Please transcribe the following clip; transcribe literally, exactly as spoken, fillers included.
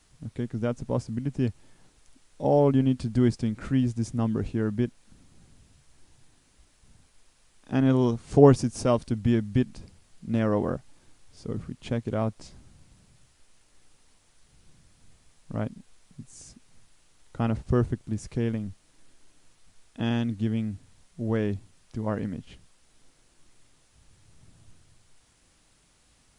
okay, because that's a possibility. All you need to do is to increase this number here a bit, and it'll force itself to be a bit narrower. So if we check it out, right, it's kind of perfectly scaling and giving way to our image.